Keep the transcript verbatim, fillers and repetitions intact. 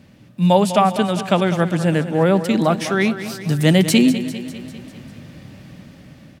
Most often, those colors represented royalty, luxury, divinity.